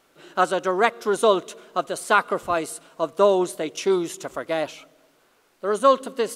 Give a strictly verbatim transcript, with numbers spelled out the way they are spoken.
as a direct result of the sacrifice of those they choose to forget. The result of this